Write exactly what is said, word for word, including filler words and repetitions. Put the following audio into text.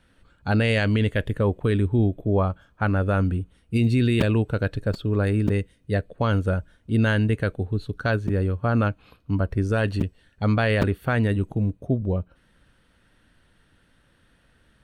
anayeamini katika ukweli huu kuwa hana dhambi. Injili ya Luka katika sura ile ya kwanza inaandika kuhusu kazi ya Yohana Mbatizaji ambaye alifanya jukumu kubwa